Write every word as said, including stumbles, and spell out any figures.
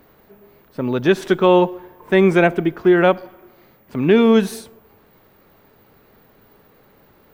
some logistical things that have to be cleared up, some news.